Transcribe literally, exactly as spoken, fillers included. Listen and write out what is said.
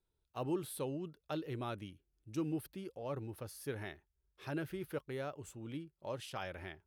ابوالسعود العمادی جو مفتی اور مفسر ہیں، حنفی فقیہ اصولی اور شاعر ہیں۔